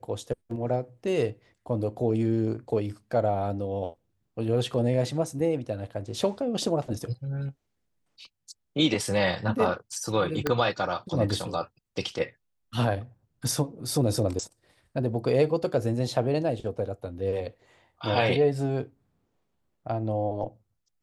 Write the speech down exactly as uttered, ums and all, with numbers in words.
こうしてもらって、今度こういう、こう行くから、あの、よろしくお願いしますね、みたいな感じで紹介をしてもらったんですよ。うん、いいですね。なんで、か、すごい、行くで、前からコそうなんです。ネクションができて。はい。そ、そうなんです、そうなんです。なんで僕、英語とか全然喋れない状態だったんで、もうとりあはい。えず、あの、